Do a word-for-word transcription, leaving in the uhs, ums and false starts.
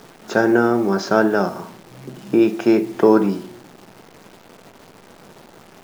Chana Masala Yakitori